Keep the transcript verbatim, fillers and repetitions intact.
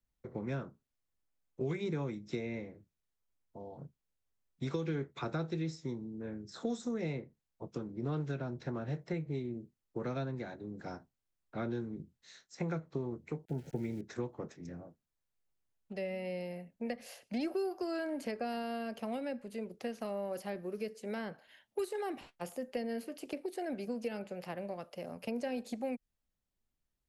보면 오히려 이게 어, 이거를 받아들일 수 있는 소수의 어떤 인원들한테만 혜택이 돌아가는 게 아닌가라는 생각도 조금 고민이 들었거든요. 네. 근데 미국은 제가 경험해 보진 못해서 잘 모르겠지만 호주만 봤을 때는 솔직히 호주는 미국이랑 좀 다른 것 같아요. 굉장히 기본